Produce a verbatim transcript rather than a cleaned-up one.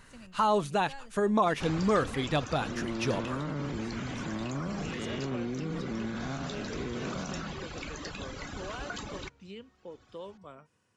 How's that for Martin Murphy, the battery jobber? ¿Cuánto tiempo toma